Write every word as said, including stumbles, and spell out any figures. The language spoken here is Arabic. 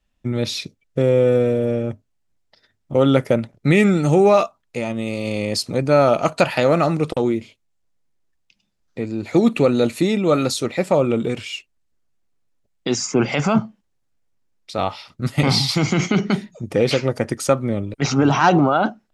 ماشي. أه... اقول لك انا مين هو يعني اسمه ايه ده اكتر حيوان عمره طويل؟ الحوت ولا الفيل ولا السلحفة ولا القرش؟ السلحفة. صح. ماشي. انت ايه شكلك هتكسبني ولا مش بالحجم ها.